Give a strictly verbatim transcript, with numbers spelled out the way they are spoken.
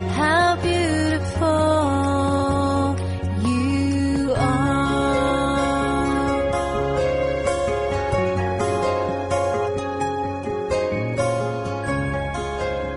How beautiful you are.